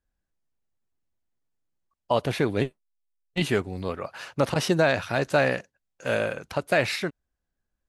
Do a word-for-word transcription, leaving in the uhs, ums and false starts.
哦，他是个文文学工作者，那他现在还在呃，他在世